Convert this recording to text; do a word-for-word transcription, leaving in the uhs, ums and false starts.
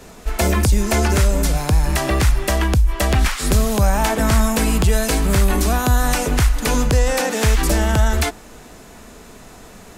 into the wild. So why don't we just rewind to a better time?